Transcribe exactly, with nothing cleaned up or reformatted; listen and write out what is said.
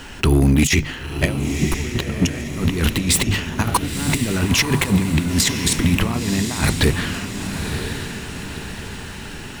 undici è un genio di artisti accordati dalla ricerca di una dimensione spirituale nell'arte.